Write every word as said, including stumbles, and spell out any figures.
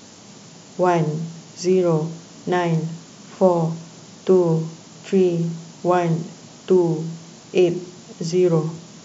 one zero nine four two three one two eight zero.